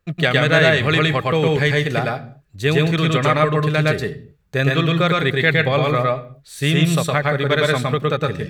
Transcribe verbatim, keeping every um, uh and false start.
Camera ଏଭଳି photo ଉଠାଇଥିଲା ଯେଉଁଥିରୁ ଜଣାପଡ଼ୁଥିଲା ଯେ ତେନ୍ଦୁଲକର କ୍ରିକେଟ୍ ବଲର ସିମ୍ ସଫା କରିବାରେ ସମ୍ପୃକ୍ତ ଥିଲେ।